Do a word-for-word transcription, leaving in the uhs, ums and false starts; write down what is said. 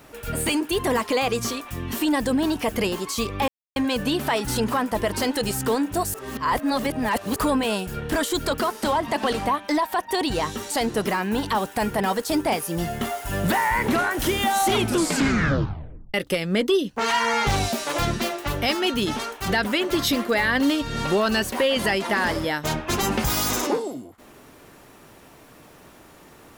Sentito la Clerici? Fino a domenica tredici M D fa il cinquanta per cento di sconto a nove come prosciutto cotto alta qualità La Fattoria, cento grammi a ottantanove centesimi. Vengo anch'io! Sì, tu sì! Perché M D? M D, da venticinque anni, buona spesa Italia!